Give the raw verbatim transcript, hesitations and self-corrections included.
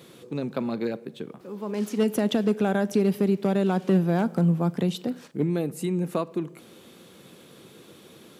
Spunem cam agrea pe ceva. Vă mențineți acea declarație referitoare la T V A, că nu va crește? Îmi mențin faptul că